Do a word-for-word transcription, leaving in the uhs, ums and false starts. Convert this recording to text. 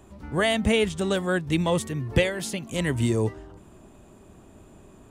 Rampage delivered the most embarrassing interview